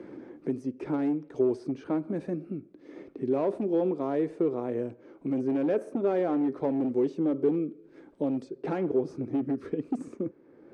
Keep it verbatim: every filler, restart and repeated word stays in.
wenn sie keinen großen Schrank mehr finden. Die laufen rum, Reihe für Reihe. Und wenn sie in der letzten Reihe angekommen sind, wo ich immer bin, und keinen großen nehmen übrigens,